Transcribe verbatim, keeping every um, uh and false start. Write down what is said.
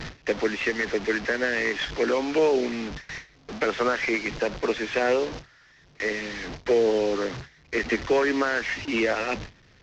esta policía metropolitana es Colombo, un, un personaje que está procesado eh, por este coimas y a